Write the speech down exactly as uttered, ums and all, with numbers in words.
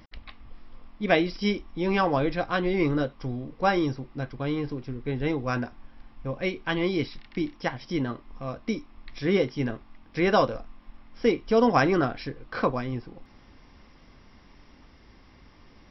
一百一十七，影响网约车安全运营的主观因素。那主观因素就是跟人有关的，有 A 安全意识 ，B 驾驶技能和 D 职业技能、职业道德。C 交通环境呢是客观因素。